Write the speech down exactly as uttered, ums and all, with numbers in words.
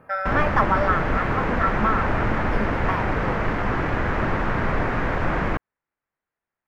ไม่แต่วันหลังนะถ้าคุณอัพบ่ายตื่นแปดโมง